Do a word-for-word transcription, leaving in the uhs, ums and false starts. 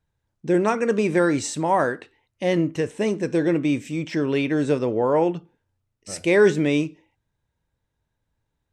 they're not going to be very smart. And to think that they're going to be future leaders of the world right. scares me.